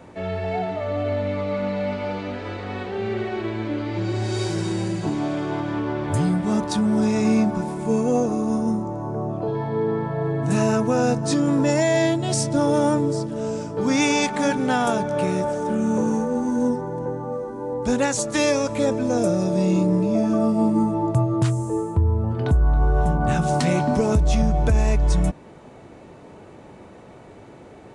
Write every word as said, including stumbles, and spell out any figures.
We walked away before. There were too many storms we could not get through, but I still kept loving you. Now fate brought you back to me.